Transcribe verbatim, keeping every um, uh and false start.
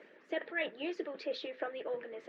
Separate usable tissue from the organism.